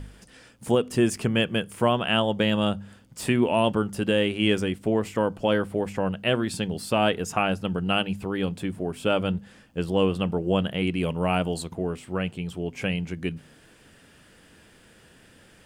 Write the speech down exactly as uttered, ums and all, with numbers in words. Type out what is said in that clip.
flipped his commitment from Alabama to Auburn today. He is a four-star player, four-star on every single site, as high as number ninety-three on two forty-seven, as low as number one eighty on Rivals. Of course, rankings will change a good